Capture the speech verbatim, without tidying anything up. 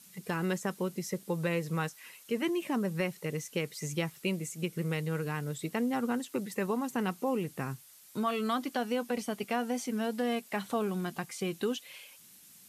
μέσα από τις εκπομπές μας και δεν είχαμε δεύτερες σκέψεις για αυτήν τη συγκεκριμένη οργάνωση. Ήταν μια οργάνωση που εμπιστευόμασταν απόλυτα. Μόλον ότι τα δύο περιστατικά δεν συνδέονται καθόλου μεταξύ τους.